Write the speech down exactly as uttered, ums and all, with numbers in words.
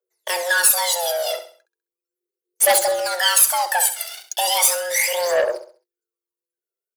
одно осложнение. Слишком много осколков, перерезанных ран.